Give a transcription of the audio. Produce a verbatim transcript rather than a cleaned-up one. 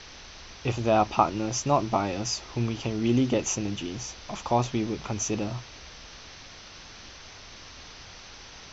If there are partners, not buyers, whom we can really get synergies, of course we would consider.